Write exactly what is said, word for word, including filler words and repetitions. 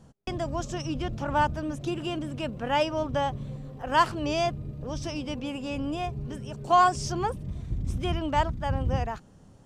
Енді осы үйде тұрбатымыз келгенімізге бір ай болды. Рахмет, осы үйде бергеніне біз қуанышымыз. Сіздердің барлықтарыңызға рахмет.